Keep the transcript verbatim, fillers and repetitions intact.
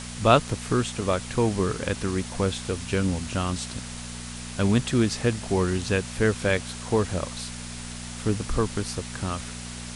About the first of October, at the request of General Johnston, I went to his headquarters at Fairfax Courthouse for the purpose of conference.